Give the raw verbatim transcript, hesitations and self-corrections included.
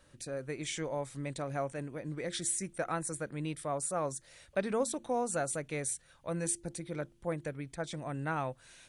Uh, the issue of mental health, and when we actually seek the answers that we need for ourselves. But it also calls us, I guess, on this particular point that we're touching on now,